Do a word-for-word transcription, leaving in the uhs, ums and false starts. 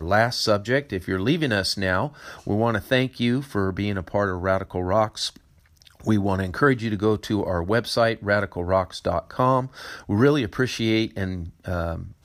Last subject, if you're leaving us now, we want to thank you for being a part of Radical Rocks. We want to encourage you to go to our website, radical rocks dot com. We really appreciate and um,